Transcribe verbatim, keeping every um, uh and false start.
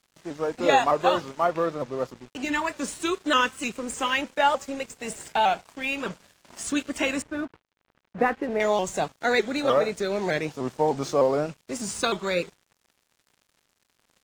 It's right there. Yeah. My version, oh. my version of the recipe. You know what? The soup Nazi from Seinfeld, he makes this uh, cream of sweet potato soup. That's in there also. All right, what do you all want right. me to do? I'm ready. So we fold this all in. This is so great.